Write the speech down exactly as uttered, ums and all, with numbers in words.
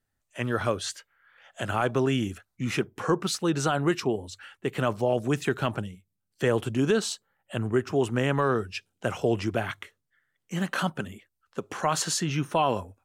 and your host. And I believe you should purposely design rituals that can evolve with your company. Fail to do this, and rituals may emerge that hold you back. In a company, the processes you follow